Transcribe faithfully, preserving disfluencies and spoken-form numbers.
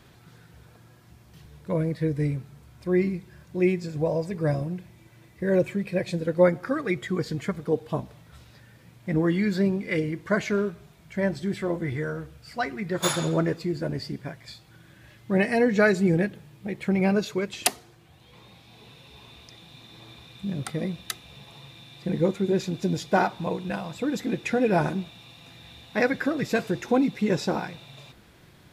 going to the three leads as well as the ground. Here are the three connections that are going currently to a centrifugal pump. And we're using a pressure transducer over here, slightly different than the one that's used on a C PEX. We're going to energize the unit by turning on the switch. Okay. It's going to go through this, and it's in the stop mode now. So we're just going to turn it on. I have it currently set for twenty P S I.